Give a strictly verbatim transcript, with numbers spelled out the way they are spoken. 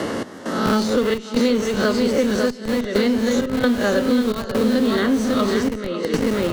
sobre coneixements del sistema de sanejament, una entrada puntual de contaminants al sistema hídric.